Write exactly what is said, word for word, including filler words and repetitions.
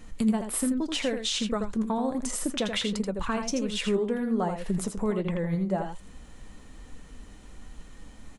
In that simple church, she brought them all into subjection to the piety which ruled her in life and supported her in death.